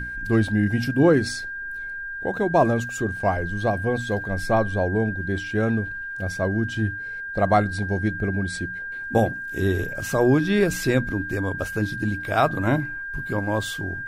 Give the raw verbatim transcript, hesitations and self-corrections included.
dois mil e vinte e dois, qual que é o balanço que o senhor faz? Os avanços alcançados ao longo deste ano na saúde, o trabalho desenvolvido pelo município? Bom, eh, a saúde é sempre um tema bastante delicado, né? Porque é o nosso